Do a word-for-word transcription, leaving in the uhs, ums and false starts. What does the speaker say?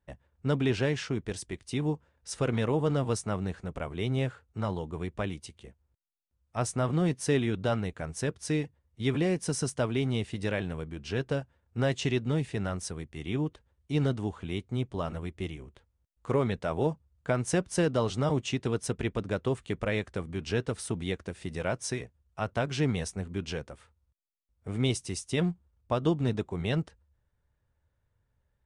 на ближайшую перспективу сформировано в основных направлениях налоговой политики. Основной целью данной концепции является составление федерального бюджета на очередной финансовый период и на двухлетний плановый период. Кроме того, концепция должна учитываться при подготовке проектов бюджетов субъектов федерации, а также местных бюджетов. Вместе с тем, подобный документ